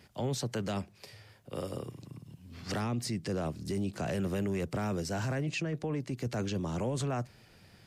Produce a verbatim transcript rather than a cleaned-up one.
A on sa teda v rámci teda denníka N venuje práve zahraničnej politike, takže má rozhľad.